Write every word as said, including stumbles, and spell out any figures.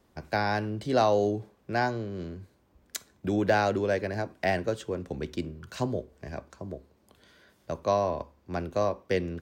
การที่เรานั่งดูดาวดูอะไรกันนะครับแอนก็ชวนผมไปกินข้าวหมกนะครับข้าวหมกแล้วก็มันก็เป็น